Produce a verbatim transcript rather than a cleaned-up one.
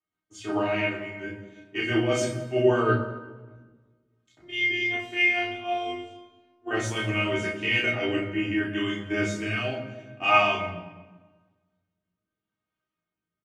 Mister Ryan, I mean, the if it wasn't for me being a fan of wrestling when I was a kid, I wouldn't be here doing this now. Um